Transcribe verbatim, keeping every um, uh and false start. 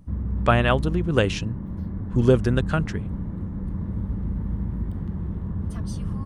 by an elderly relation who lived in the country.